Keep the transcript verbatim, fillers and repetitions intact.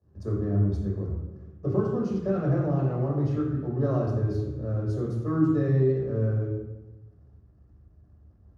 It's okay, I'm going to stick with it. The first one's just kind of a headline, and I want to make sure people realize this. Uh, so it's Thursday, uh,